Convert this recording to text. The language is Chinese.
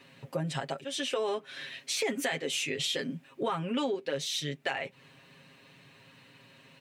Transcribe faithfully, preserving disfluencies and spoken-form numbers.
观察到，就是说现在的学生，网络的时代，